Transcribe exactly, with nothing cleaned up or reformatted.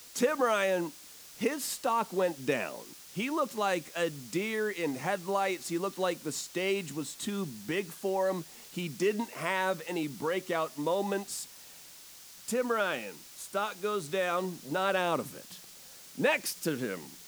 Tim Ryan, his stock went down. He looked like a deer in headlights. He looked like the stage was too big for him. He didn't have any breakout moments. Tim Ryan, stock goes down, not out of it. Next to him,